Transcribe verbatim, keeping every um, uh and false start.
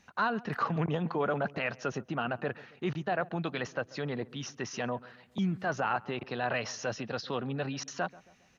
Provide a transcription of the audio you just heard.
Altre comuni ancora una terza settimana per evitare appunto che le stazioni e le piste siano intasate e che la ressa si trasformi in rissa.